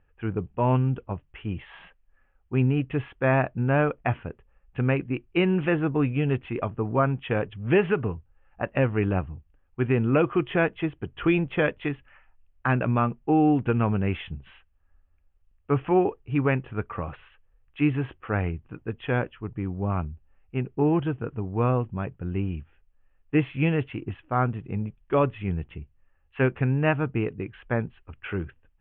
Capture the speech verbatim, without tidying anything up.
through the bond of peace. We need to spare no effort to make the invisible unity of the one church visible at every level, within local churches, between churches, and among all denominations. Before he went to the cross, Jesus prayed that the church would be one in order that the world might believe. This unity is founded in God's unity, so it can never be at the expense of truth.